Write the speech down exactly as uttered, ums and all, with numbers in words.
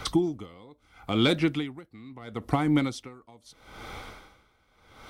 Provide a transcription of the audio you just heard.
Schoolgirl, allegedly written by the Prime Minister of...